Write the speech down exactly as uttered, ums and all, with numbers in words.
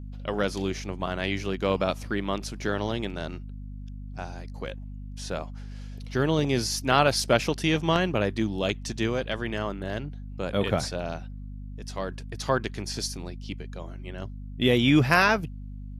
a resolution of mine. I usually go about three months of journaling and then I quit. So journaling is not a specialty of mine, but I do like to do it every now and then. But okay. it's uh, it's hard. It's hard to consistently keep it going. You know. Yeah, you have